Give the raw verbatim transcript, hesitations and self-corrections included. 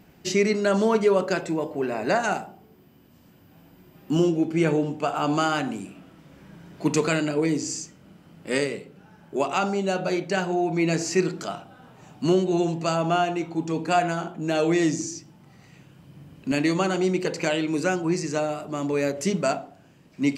ishirini na moja wakati wa kulala, Mungu pia humpa amani kutokana na wezi. Eh, wa amina baitahu minasirqa, Mungu humpa amani kutokana na wezi. Na ndio maana mimi katika ilmu zangu hizi za mambo ya tiba ni